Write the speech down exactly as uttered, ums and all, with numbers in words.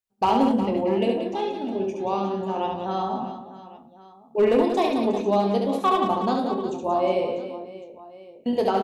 나는 근데 원래 혼자 있는 걸 좋아하는 사람이야. 원래 혼자 있는 걸 좋아하는데 또 사람 만나는 것도 좋아해. 근데 나는